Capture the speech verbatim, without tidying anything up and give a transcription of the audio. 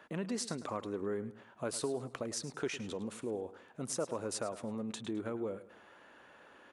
In a distant part of the room, I saw her place some cushions on the floor and settle herself on them to do her work.